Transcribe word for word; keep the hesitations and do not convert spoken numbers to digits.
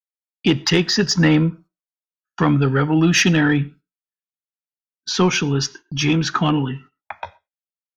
It takes its name from the revolutionary socialist James Connolly.